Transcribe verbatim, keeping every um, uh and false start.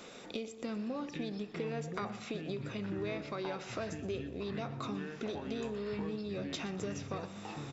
is the most ridiculous outfit you can wear for your first date without completely ruining your chances for